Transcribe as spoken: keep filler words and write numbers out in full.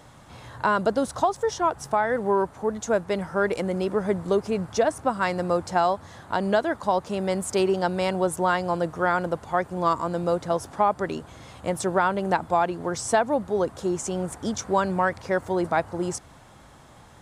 Um, but those calls for shots fired were reported to have been heard in the neighborhood located just behind the motel. Another call came in stating a man was lying on the ground in the parking lot on the motel's property. And surrounding that body were several bullet casings, each one marked carefully by police.